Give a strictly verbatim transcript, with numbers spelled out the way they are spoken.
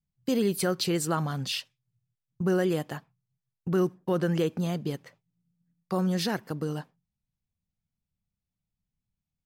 перелетел через Ла-Манш. Было лето. Был подан летний обед. Помню, жарко было.